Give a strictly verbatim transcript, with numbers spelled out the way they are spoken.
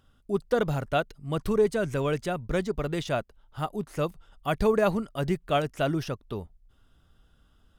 उत्तर भारतात मथुरेच्या जवळच्या ब्रज प्रदेशात हा उत्सव आठवड्याहून अधिक काळ चालू शकतो.